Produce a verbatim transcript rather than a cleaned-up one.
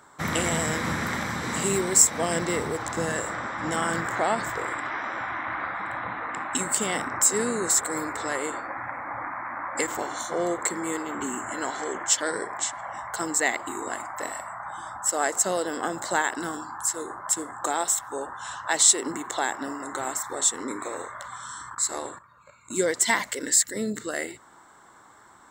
And he responded with the nonprofit. You can't do a screenplay if a whole community and a whole church comes at you like that. So I told him I'm platinum to, to gospel. I shouldn't be platinum to gospel. I shouldn't be gold. So you're attacking a screenplay